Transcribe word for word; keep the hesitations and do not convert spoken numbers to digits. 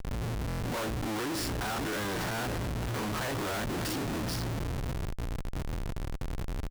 but released after an attack from Hyperactive Students.